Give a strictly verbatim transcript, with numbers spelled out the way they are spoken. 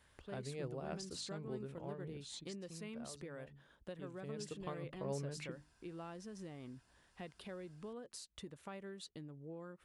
having at last assembled an army of sixteen thousand men. In the same spirit that her revolutionary ancestor, Eliza Zane, had carried bullets to the fighters in the war